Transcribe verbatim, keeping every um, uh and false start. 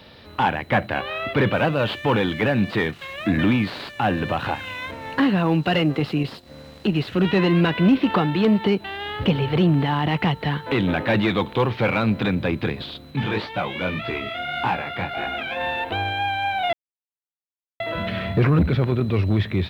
Aracata, preparadas por el gran chef Luis Albajar. Haga un paréntesis y disfrute del magnífico ambiente que le brinda Aracata. En la calle Doctor Ferrán treinta y tres, restaurante Aracata. És l'únic que s'ha fotut dos whiskies